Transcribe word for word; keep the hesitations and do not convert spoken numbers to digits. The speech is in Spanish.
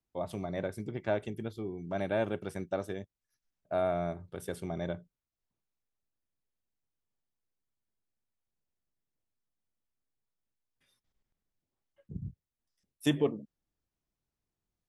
o a su manera. Siento que cada quien tiene su manera de representarse, ah, pues sí, a su manera. Sí, por,